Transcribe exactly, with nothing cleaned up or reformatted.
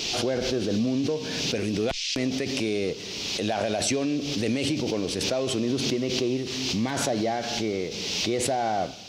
fuertes del mundo, pero indudablemente que la relación de México con los Estados Unidos tiene que ir más allá que, que esa